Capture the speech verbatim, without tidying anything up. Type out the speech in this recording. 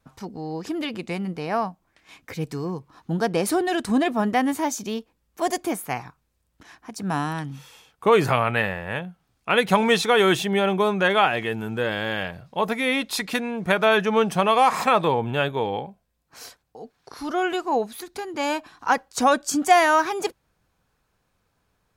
아프고 힘들기도 했는데요. 그래도 뭔가 내 손으로 돈을 번다는 사실이 뿌듯했어요. 하지만 그거 이상하네. 아니 경민 씨가 열심히 하는 건 내가 알겠는데 어떻게 이 치킨 배달 주문 전화가 하나도 없냐 이거. 어, 그럴 리가 없을 텐데. 아, 저 진짜요. 한 집